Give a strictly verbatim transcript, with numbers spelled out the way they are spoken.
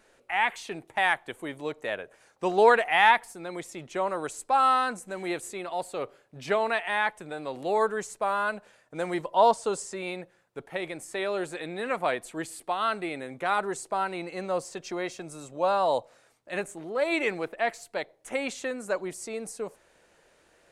action-packed if we've looked at it. The Lord acts, and then we see Jonah responds, and then we have seen also Jonah act, and then the Lord respond, and then we've also seen the pagan sailors and Ninevites responding, and God responding in those situations as well. And it's laden with expectations that we've seen so far.